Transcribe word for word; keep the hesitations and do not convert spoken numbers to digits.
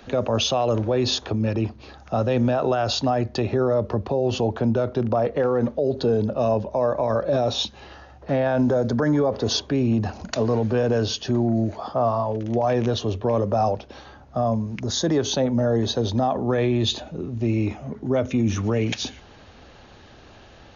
Up our solid waste committee. Uh, they met last night to hear a proposal conducted by Aaron Olton of R R S. And uh, to bring you up to speed a little bit as to uh, why this was brought about, um, the city of Saint Mary's has not raised the refuge rates